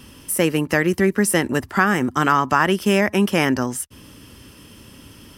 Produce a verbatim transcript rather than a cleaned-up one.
saving thirty-three percent with Prime on all body care and candles.